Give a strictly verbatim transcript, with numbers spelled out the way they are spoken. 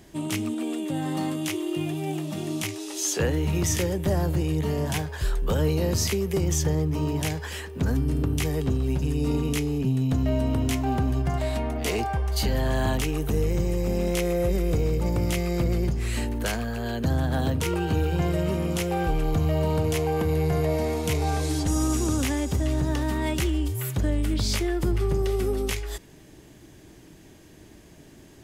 ಸಹಿ ಸದಾ ವಿರಹ ಬಯಸಿದೆ ಸನಿಹ ನನ್ನಲ್ಲಿ ಹೆಚ್ಚಾಗಿದೆ ತಾನಾಗಿಯೇ ಮೋಹದಾಯಿ ಸ್ಪರ್ಶವು